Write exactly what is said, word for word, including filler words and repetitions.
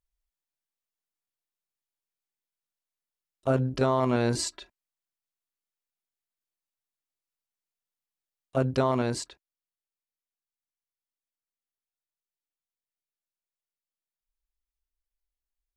Adonist, Adonist.